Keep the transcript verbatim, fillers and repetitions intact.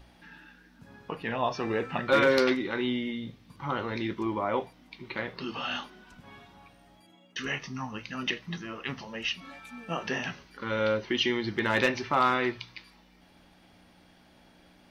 Okay, well, that's a weird pancake. Uh, I need, apparently I need a blue vial. Okay. Blue vial. To react normally, no inject into the inflammation. Oh, damn. Uh, three tumors have been identified.